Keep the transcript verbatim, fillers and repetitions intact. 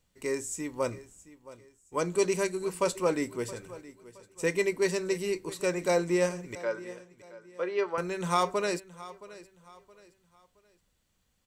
के सी one one को लिखा क्योंकि फर्स्ट वाली इक्वेशन, सेकेंड इक्वेशन लिखी उसका निकाल दिया निकाल दिया पर ये वन एंड हाफ है ना,